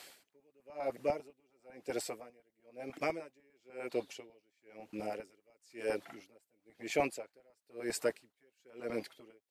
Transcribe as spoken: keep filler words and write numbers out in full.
powodowała bardzo duże zainteresowanie regionem. Mamy nadzieję, że to przełoży się na rezerwacje już w następnych miesiącach. Teraz to jest taki pierwszy element, który